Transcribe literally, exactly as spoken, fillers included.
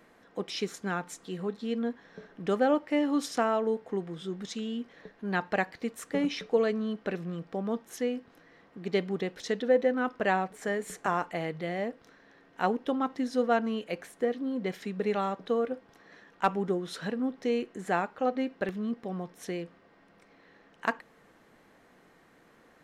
od šestnácti hodin do velkého sálu klubu Zubří na praktické školení první pomoci, kde bude předvedena práce s A E D, automatizovaný externí defibrilátor a budou shrnuty základy první pomoci.